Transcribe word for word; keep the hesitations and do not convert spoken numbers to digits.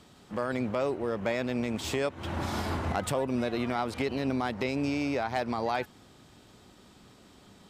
Burning boat, we're abandoning ship. I told him that, you know, I was getting into my dinghy, I had my life.